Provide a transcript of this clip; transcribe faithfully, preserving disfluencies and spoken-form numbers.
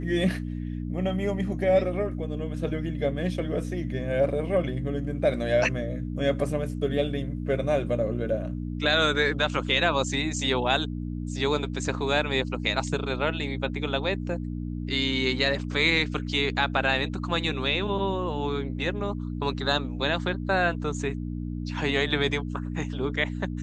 Que un amigo me dijo que agarre rol cuando no me salió Gilgamesh o algo así, que agarre rol y dijo lo intentar. No voy a verme, no voy a pasarme ese tutorial de infernal para volver a. Claro, de, da flojera, pues sí, sí, igual. Si yo cuando empecé a jugar me dio flojera hacer reroll y me partí con la cuenta. Y ya después, porque ah, para eventos como Año Nuevo o invierno, como que dan buena oferta, entonces yo, yo ahí le metí un par de lucas